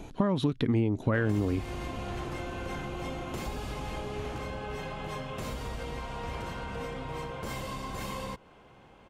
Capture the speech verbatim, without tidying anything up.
Quarles looked at me inquiringly.